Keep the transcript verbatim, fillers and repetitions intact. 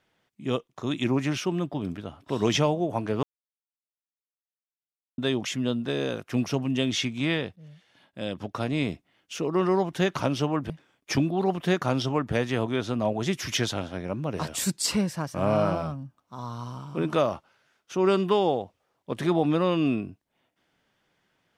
그 이루어질 수 없는 꿈입니다. 또 러시아하고 관계가 육십 년대 중소분쟁 시기에 네. 에, 북한이 소련으로부터의 간섭을 중국으로부터의 간섭을 배제하기 위해서 나온 것이 주체사상이란 말이에요. 아, 주체사상. 아. 아. 그러니까 소련도 어떻게 보면은